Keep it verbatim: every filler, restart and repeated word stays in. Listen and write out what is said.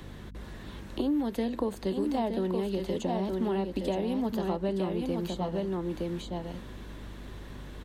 این مدل گفتگو در دنیای تجارت مربیگری متقابل نامیده می شود.